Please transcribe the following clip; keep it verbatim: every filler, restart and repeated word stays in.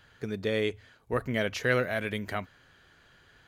in the day working at a trailer editing company.